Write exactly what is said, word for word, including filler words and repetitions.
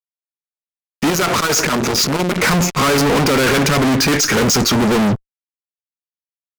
Dieser Preiskampf ist nur mit Kampfpreisen unter der Rentabilitätsgrenze zu gewinnen.